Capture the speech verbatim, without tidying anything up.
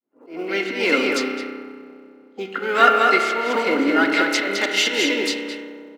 been revealed. He grew up before him like a tender shoot.